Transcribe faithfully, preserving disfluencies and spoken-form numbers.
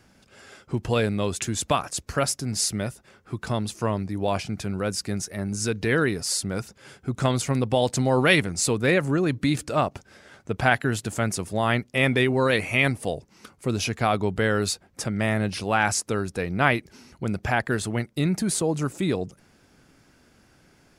who play in those two spots. Preston Smith, who comes from the Washington Redskins, and Zadarius Smith, who comes from the Baltimore Ravens. So they have really beefed up the Packers' defensive line, and they were a handful for the Chicago Bears to manage last Thursday night when the Packers went into Soldier Field